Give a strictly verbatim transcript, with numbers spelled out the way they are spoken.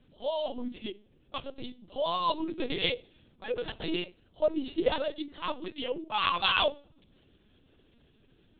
พ่อมึงสิปกติพ่อมึงสิไม่ปกติคนเหี้ยอะไรกินข้าวก๋วยเตี๋ยวบ้าเปล่า